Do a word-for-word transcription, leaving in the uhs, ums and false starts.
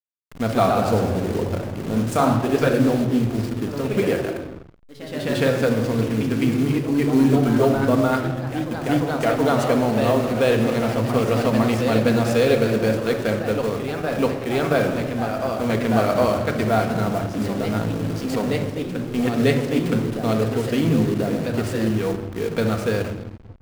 med Platons ålder. Men samtidigt så är det någonting positivt som sker där. Det känns ändå som det finns mycket att jobba med. Prickar på ganska många av värvningarna som förra sommaren. Ismail Benazer är väl det bästa exempel på klockren värvning som verkligen bara ökat i världen av verksamheten här under säsongen. Inget lätt men snarare att få sig in i den Kessie och Benazer